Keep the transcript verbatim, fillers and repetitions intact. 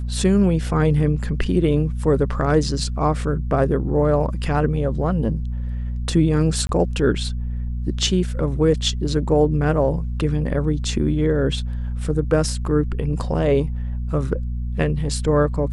Soon we find him competing for the prizes offered by the Royal Academy of London to young sculptors, the chief of which is a gold medal given every two years for the best group in clay of an historical